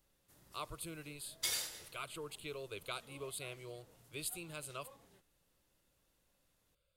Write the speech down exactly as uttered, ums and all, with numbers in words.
opportunities. They've got George Kittle. They've got Deebo Samuel. This team has enough